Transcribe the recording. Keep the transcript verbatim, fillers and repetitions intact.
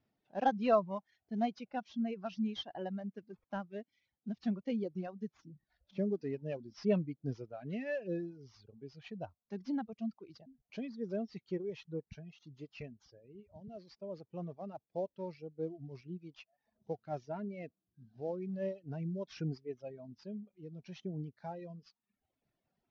radiowo te najciekawsze, najważniejsze elementy wystawy no, w ciągu tej jednej audycji. W ciągu tej jednej audycji ambitne zadanie, yy, zrobię co się da. To gdzie na początku idziemy? Część zwiedzających kieruje się do części dziecięcej. Ona została zaplanowana po to, żeby umożliwić pokazanie wojny najmłodszym zwiedzającym, jednocześnie unikając